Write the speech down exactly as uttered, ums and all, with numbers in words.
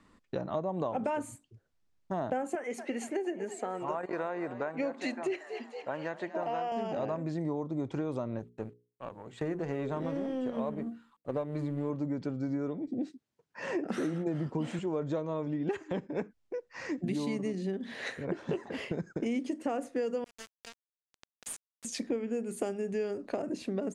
Yani adam da Aa, almış ben demek ki. Ha. ben sen esprisine dedin sandım. Hayır hayır ben Yok gerçekten ciddi. ben gerçekten zannettim ki Aa. adam bizim yoğurdu götürüyor zannettim. Abi o şeyi de heyecanla diyorum ki abi Hmm. adam bizim yoğurdu götürdü diyorum. Şeyinle bir koşuşu var canavliyle. Bir şey Yoğurdu. diyeceğim. İyi ki ters bir adam çıkabilirdi. Sen ne diyorsun kardeşim, ben